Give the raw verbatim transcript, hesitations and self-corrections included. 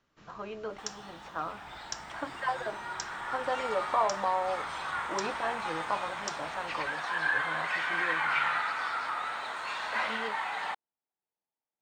然后运动天赋很强。他们家的他们家那个豹猫，我一般觉得豹猫会比较像狗的性格，让它出去遛它。但是